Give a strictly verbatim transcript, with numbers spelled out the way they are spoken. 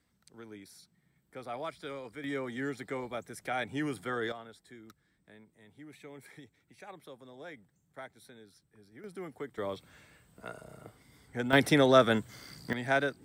release, because I watched a video years ago about this guy, and he was very honest too, and and he was showing he shot himself in the leg practicing his, his he was doing quick draws uh, in nineteen eleven, and he had it